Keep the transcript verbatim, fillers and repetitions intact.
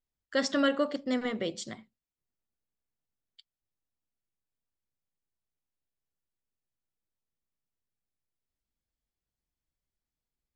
Customer को कितने में बेचना है।